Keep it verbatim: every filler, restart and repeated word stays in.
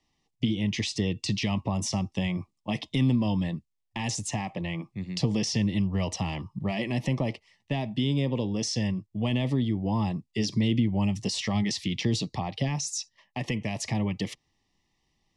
be interested to jump on something like in the moment as it's happening mm-hmm. to listen in real time. Right. And I think like that being able to listen whenever you want is maybe one of the strongest features of podcasts. I think that's kind of what different